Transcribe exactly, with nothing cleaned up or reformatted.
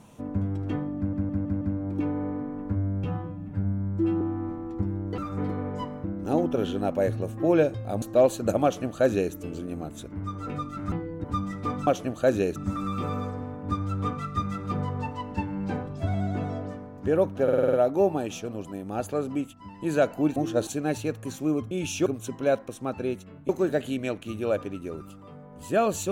Наутро жена поехала в поле, а он остался домашним хозяйством заниматься. Домашним хозяйством. Пирог пирогом, а еще нужно и масло сбить, и закурить, муж а сына сеткой с вывод, и еще цыплят посмотреть, и кое-какие мелкие дела переделать. Взялся